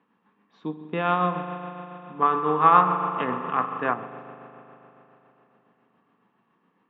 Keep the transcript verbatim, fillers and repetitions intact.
Suppiah, Manohar and Atal.